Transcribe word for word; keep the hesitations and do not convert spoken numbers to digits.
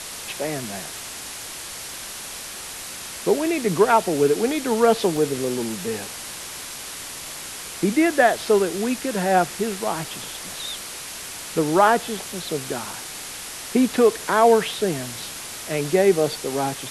understand that. But we need to grapple with it. We need to wrestle with it a little bit. He did that so that we could have his righteousness, the righteousness of God. He took our sins and gave us the righteousness.